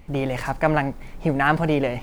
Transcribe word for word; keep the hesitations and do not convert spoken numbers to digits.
ดีเลยครับกำลังหิวน้ำพอดีเลย